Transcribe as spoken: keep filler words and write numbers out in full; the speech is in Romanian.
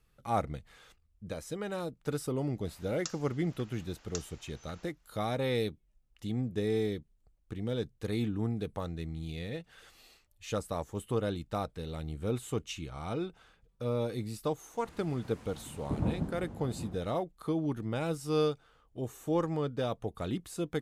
arme. De asemenea, trebuie să luăm în considerare că vorbim totuși despre o societate care timp de primele trei luni de pandemie, și asta a fost o realitate la nivel social, existau foarte multe persoane care considerau că urmează o formă de apocalipsă pe